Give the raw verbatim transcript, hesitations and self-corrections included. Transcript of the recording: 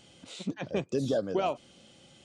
It did get me, though. Well,